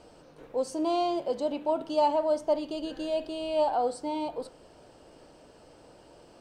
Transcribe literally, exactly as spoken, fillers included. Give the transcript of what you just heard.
उसने जो रिपोर्ट किया है वो इस तरीके की की है कि उसने उस